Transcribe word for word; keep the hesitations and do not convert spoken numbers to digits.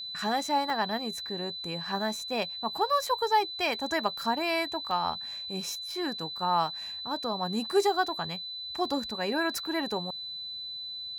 話し合いながら何作るっていう話で、まあ、この食材って例えばカレーとか、えー、シチューとか、あとはまあ肉じゃがとかね、ポトフとかいろいろ作れると思う。